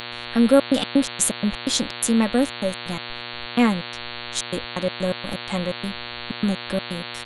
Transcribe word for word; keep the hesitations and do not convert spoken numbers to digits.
I'm growing anxious and impatient to see my birthplace again, and, she added low and tenderly, Mama's grave.